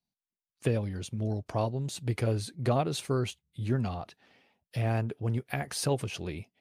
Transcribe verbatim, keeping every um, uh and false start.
failures, moral problems, because God is first, you're not. And when you act selfishly,